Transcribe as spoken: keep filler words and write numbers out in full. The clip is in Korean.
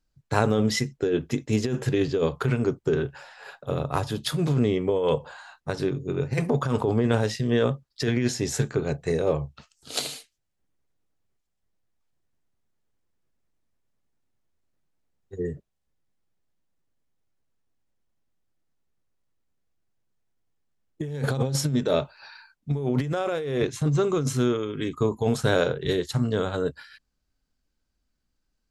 단 음식들, 디, 디저트류죠. 그런 것들 어, 아주 충분히 뭐 아주 그 행복한 고민을 하시며 즐길 수 있을 것 같아요. 예. 예, 가봤습니다. 뭐 우리나라의 삼성건설이 그 공사에 참여하는